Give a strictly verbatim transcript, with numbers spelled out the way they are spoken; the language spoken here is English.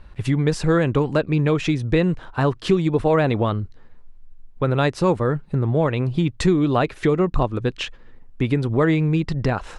If you miss her and don't let me know she's been, I'll kill you before anyone." When the night's over, in the morning, he too, like Fyodor Pavlovitch, begins worrying me to death.